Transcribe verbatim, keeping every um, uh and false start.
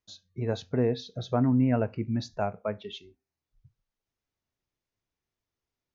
i després es van unir a l'equip més tard, vaig llegir.